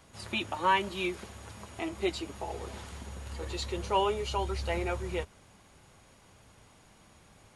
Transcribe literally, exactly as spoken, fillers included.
his feet behind you and pitching forward. So just controlling your shoulder, staying over your hip.